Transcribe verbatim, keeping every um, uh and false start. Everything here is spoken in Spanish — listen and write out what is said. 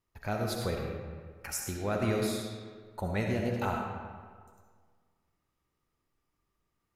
Atacados fueron Castigo a Dios, Comedia de A.